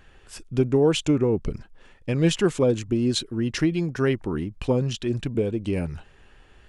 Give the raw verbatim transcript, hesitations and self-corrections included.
The door stood open, and Mister Fledgeby's retreating drapery plunged into bed again.